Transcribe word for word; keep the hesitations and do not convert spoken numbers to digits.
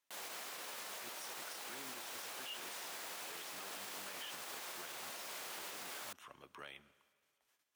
It's extremely suspicious. There is no information about brains that didn't come from a brain.